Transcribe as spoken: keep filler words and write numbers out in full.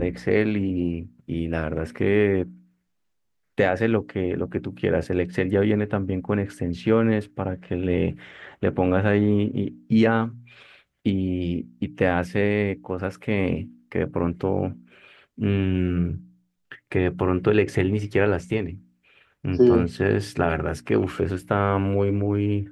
Excel y, y la verdad es que te hace lo que, lo que tú quieras. El Excel ya viene también con extensiones para que le, le pongas ahí i- IA y, y te hace cosas que, que de pronto, mm, que de pronto el Excel ni siquiera las tiene. Sí. Entonces, la verdad es que uf, eso está muy, muy,